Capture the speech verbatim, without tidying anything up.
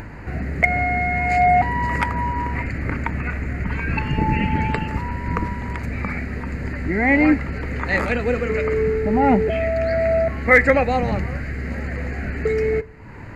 You ready? Hey, wait up, wait up, wait up. Come on. Hurry, turn my bottle on.